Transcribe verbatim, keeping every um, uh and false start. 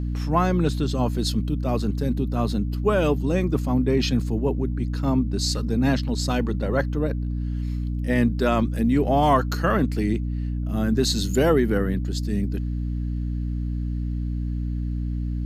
Prime Minister's office from two thousand ten to two thousand twelve, laying the foundation for what would become the, the National Cyber Directorate. And um, and you are currently, uh, and this is very, very interesting, the